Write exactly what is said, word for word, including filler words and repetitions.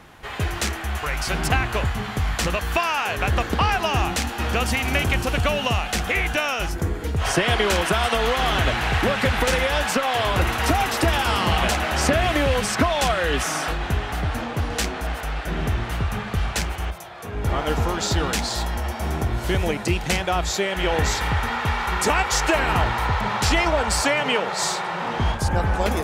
Breaks a tackle to the five at the pylon. Does he make it to the goal line? He does. Samuels on the run, looking for the end zone. Touchdown! Samuels scores. On their first series, Finley deep handoff. Samuels. Touchdown! Jaylen Samuels. It's got plenty of